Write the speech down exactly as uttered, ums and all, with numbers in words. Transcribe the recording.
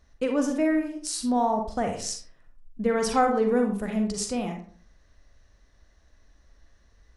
It was a very small place. There was hardly room for him to stand.